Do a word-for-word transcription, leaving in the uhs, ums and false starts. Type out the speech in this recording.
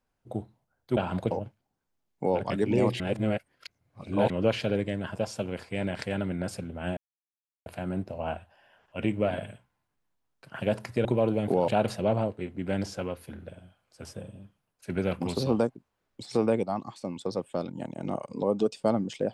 توكو توكو حمكوش. واو واو، لكن عجبني ليه قوي. مش عارف نوع. اه. لا، موضوع الشلل ده جاي من هتحصل بخيانة خيانة من الناس اللي معاه. فاهم انت؟ وهوريك بقى حاجات كتير برضه بقى واو. مش عارف سببها، وبيبان السبب في المسلسل في بيتر كول المسلسل سول. ده المسلسل ده يا جدعان احسن مسلسل فعلا، يعني انا لغايه دلوقتي فعلا مش لاقي